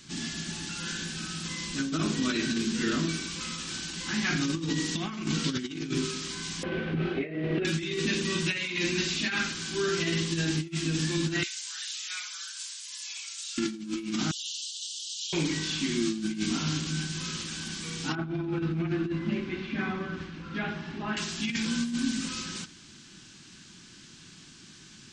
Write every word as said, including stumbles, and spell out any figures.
Hello, boys and girls. I have a little song for you. It's a beautiful day in the shower. It's a beautiful day for a shower. Won't you be mine? I've always wanted to take a shower just like you.